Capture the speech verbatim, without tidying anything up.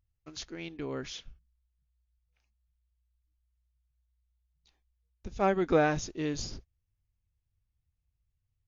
on screen doors. The fiberglass is